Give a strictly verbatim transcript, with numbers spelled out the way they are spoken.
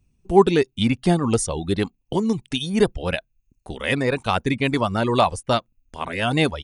എയർപോട്ടില് ഇരിക്കാനുള്ള സൗകര്യം ഒന്നും തീരെ പോരാ, കുറെ നേരം കാത്തിരിക്കേണ്ടി വന്നാലുള്ള അവസ്ഥ പറയാനേ വയ്യ.